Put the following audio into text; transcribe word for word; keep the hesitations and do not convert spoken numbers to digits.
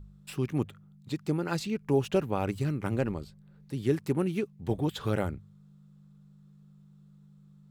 سوچمت ز تمن آسہ یہ ٹوسٹر واریاہن رنگن منٛز تہٕ ییٚلہ تمن یہ بہٕ گوس حٲران۔